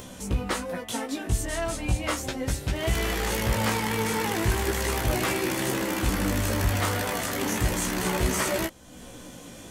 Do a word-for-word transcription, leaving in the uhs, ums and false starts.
Can you tell me, is this fair?